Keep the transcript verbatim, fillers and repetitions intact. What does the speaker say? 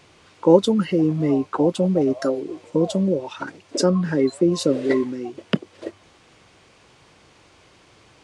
嗰種氣味嗰種味道嗰種和諧真係非常回味